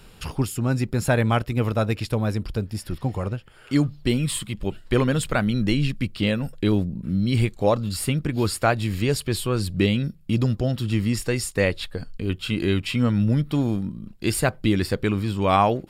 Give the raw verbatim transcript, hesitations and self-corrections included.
recursos humanos e pensar em marketing, a verdade é que isto é o mais importante disso tudo. Concordas? Eu penso que, pô, pelo menos para mim, desde pequeno, eu me recordo de sempre gostar de ver as pessoas bem e de um ponto de vista estética. Eu, ti, eu tinha muito esse apelo, esse apelo visual